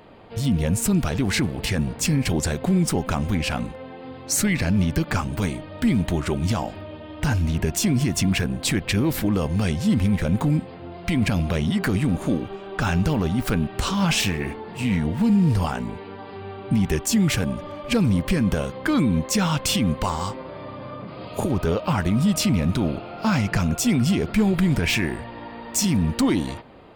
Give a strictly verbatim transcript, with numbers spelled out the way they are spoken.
一年三百六十五天坚守在工作岗位上，虽然你的岗位并不荣耀，但你的敬业精神却折服了每一名员工，并让每一个用户感到了一份踏实与温暖。你的精神让你变得更加挺拔。获得二零一七年度爱岗敬业标兵的是警队。